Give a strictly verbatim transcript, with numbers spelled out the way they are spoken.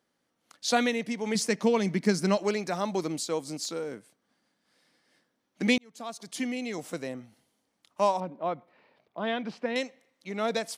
So many people miss their calling because they're not willing to humble themselves and serve. The menial tasks are too menial for them. Oh, I, I understand. You know, that's